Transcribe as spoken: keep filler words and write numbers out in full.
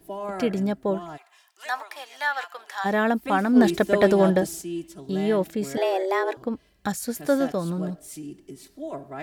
തിരിഞ്ഞപ്പോൾ നമുക്ക് എല്ലാവർക്കും ധാരാളം പണം നഷ്ടപ്പെട്ടതുകൊണ്ട് ഈ ഓഫീസിലെ എല്ലാവർക്കും അസ്വസ്ഥത തോന്നുന്നു.